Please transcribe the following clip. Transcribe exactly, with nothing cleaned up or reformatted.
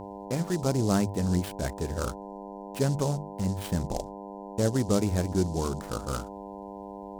Everybody liked and respected her. Gentle and simple. Everybody had a good word for her.